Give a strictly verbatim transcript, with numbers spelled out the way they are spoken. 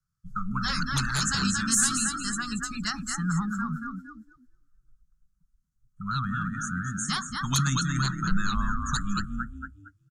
What, no, no, what there's, only, there's, only, there's only two deaths in the whole film. Well, yeah, I guess there is. Yes, yes. But when they do happen, they are pretty...